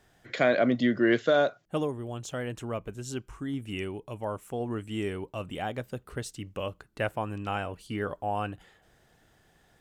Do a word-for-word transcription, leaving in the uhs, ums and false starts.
Kind of, I mean, do you agree with that? Hello, everyone. Sorry to interrupt, but this is a preview of our full review of the Agatha Christie book, Death on the Nile, here on